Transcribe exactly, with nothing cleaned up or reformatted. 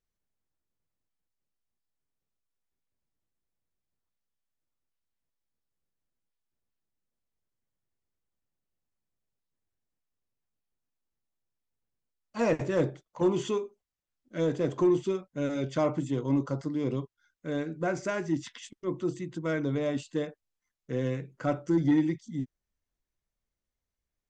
Evet, evet. Konusu Evet, evet, konusu e, çarpıcı, onu katılıyorum. E, ben sadece çıkış noktası itibariyle veya işte e, kattığı yenilik